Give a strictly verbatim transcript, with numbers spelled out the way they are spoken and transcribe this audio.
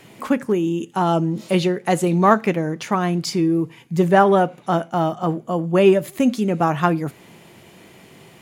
quickly um, as you're as a marketer trying to develop a, a, a way of thinking about how you're